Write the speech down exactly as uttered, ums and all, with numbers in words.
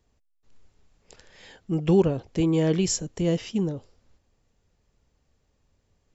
дура ты не алиса ты афина